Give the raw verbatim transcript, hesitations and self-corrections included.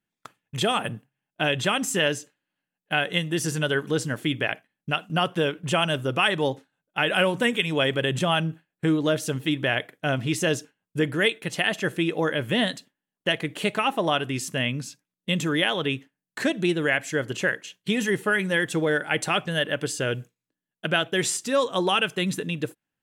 John, uh, John says, uh, and this is another listener feedback, not not the John of the Bible, I, I don't think anyway, but a John who left some feedback. Um, he says, the great catastrophe or event that could kick off a lot of these things into reality could be the rapture of the church. He was referring there to where I talked in that episode about there's still a lot of things that need to